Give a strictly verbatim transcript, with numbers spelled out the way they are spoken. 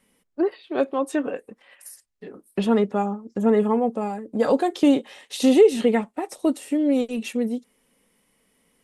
Je vais pas te mentir, euh, j'en ai pas. J'en ai vraiment pas. Il y a aucun qui. Je te jure, je regarde pas trop de films et que je me dis.